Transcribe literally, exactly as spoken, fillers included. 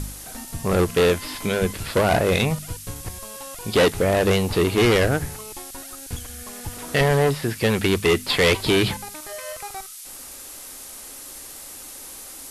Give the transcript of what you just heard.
A little bit of smooth flying. Get right into here. And this is gonna be a bit tricky.